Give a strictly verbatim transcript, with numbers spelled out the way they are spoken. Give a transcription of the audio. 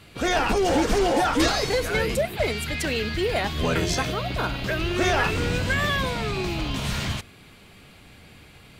There's no difference between here what and Bahama.